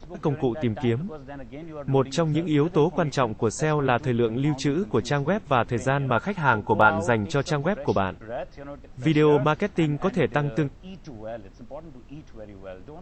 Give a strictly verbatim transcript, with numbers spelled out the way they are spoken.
Công cụ tìm kiếm. Một trong những yếu tố quan trọng của ét e o là thời lượng lưu trữ của trang web và thời gian mà khách hàng của bạn dành cho trang web của bạn. Video marketing có thể tăng tương